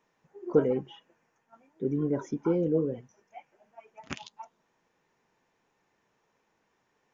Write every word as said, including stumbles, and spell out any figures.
College de l'université Lawrence.